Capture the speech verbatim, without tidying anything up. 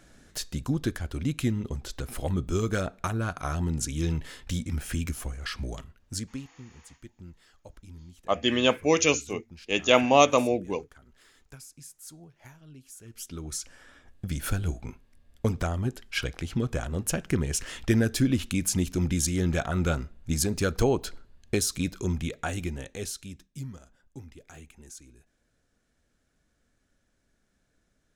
Die gute Katholikin und der fromme Bürger aller armen Seelen, die im Fegefeuer schmoren. Sie beten und sie bitten, ob ihnen nicht... А ты меня почувствуй, я тебя матом убил. Das ist so herrlich selbstlos wie verlogen. Und damit schrecklich modern und zeitgemäß. Denn natürlich geht's nicht um die Seelen der anderen. Die sind ja tot. Es geht um die eigene. Es geht immer um die eigene Seele.